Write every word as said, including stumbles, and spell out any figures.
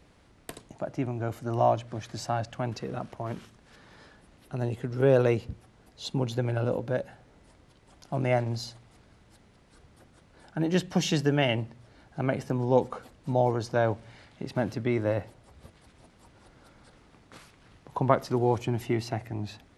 in fact even go for the large brush, the size twenty at that point, and then you could really smudge them in a little bit on the ends, and it just pushes them in and makes them look more as though it's meant to be there. I'll come back to the water in a few seconds.